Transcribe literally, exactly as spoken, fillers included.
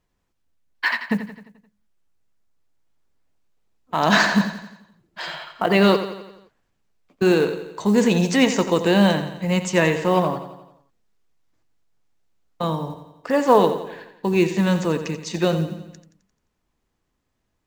아, 아, 내가 그, 거기서 이 주 있었거든. 베네치아에서. 어, 그래서 거기 있으면서 이렇게 주변